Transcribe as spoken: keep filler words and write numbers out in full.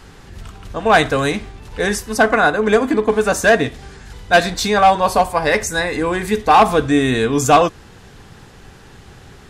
Vamos lá então, hein? Eles não servem pra nada. Eu me lembro que no começo da série a gente tinha lá o nosso Alpha Rex, né? Eu evitava de usar o...